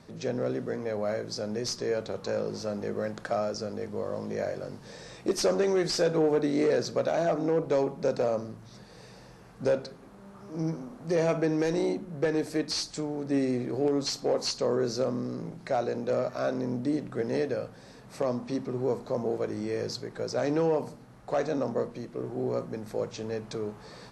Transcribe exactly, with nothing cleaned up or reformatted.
Generally bring their wives and they stay at hotels and they rent cars and they go around the island. It's something we've said over the years, but I have no doubt that um, that there have been many benefits to the whole sports tourism calendar and indeed Grenada from people who have come over the years, because I know of quite a number of people who have been fortunate to